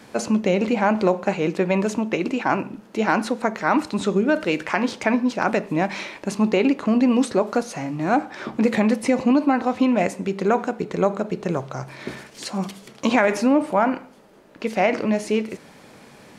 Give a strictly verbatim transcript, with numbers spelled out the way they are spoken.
das Modell die Hand locker hält, weil wenn das Modell die Hand, die Hand so verkrampft und so rüberdreht, kann ich, kann ich nicht arbeiten. Ja? Das Modell, die Kundin muss locker sein. Ja? Und ihr könnt jetzt hier auch hundertmal darauf hinweisen, bitte locker, bitte locker, bitte locker. So, ich habe jetzt nur vorn gefeilt und ihr seht,